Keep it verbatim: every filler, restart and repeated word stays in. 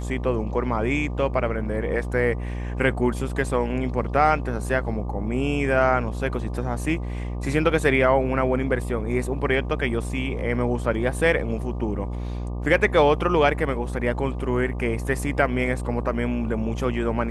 de un colmadito para vender este recursos que son importantes, o sea, como comida, no sé, cositas así. Sí siento que sería una buena inversión y es un proyecto que yo sí eh, me gustaría hacer en un futuro. Fíjate que otro lugar que me gustaría construir, que este sí también es como también de mucha ayuda humanitaria,